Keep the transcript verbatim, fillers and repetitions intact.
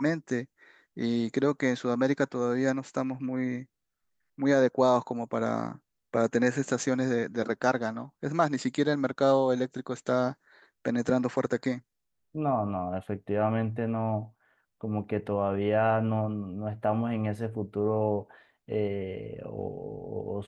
mente. Y creo que en Sudamérica todavía no estamos muy, muy adecuados como para, para tener esas estaciones de, de recarga, ¿no? Es más, ni siquiera el mercado eléctrico está penetrando fuerte aquí. No, no, efectivamente no, como que todavía no, no estamos en ese futuro eh, o, o